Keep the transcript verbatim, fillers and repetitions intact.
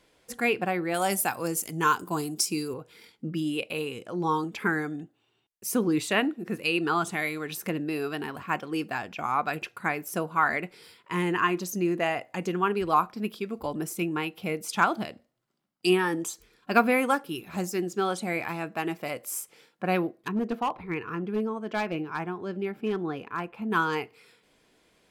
It's great, but I realized that was not going to be a long-term solution because A, military, we're just going to move, and I had to leave that job. I cried so hard, and I just knew that I didn't want to be locked in a cubicle missing my kids' childhood. And I got very lucky. Husband's military, I have benefits, but I, I'm the default parent. I'm doing all the driving. I don't live near family. I cannot